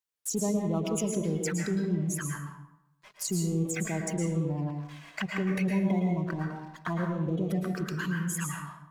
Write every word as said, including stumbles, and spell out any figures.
집안 여기저기로 정돈하면서 중에 제가 들어온 날 가끔 베란다에 나가 아래를 내려다보기도 하면서